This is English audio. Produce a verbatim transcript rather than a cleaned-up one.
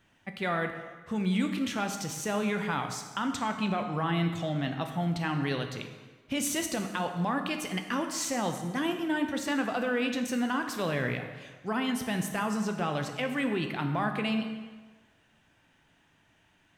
backyard whom you can trust to sell your house. I'm talking about Ryan Coleman of Hometown Realty. His system outmarkets and outsells ninety-nine percent of other agents in the Knoxville area. Ryan spends thousands of dollars every week on marketing